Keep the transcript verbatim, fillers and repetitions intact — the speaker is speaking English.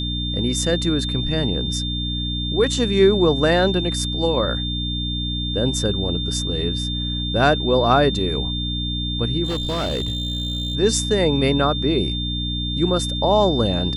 and he said to his companions, "Which of you will land and explore?" Then said one of the slaves, "That will I do." But he replied, "This thing may not be. You must all land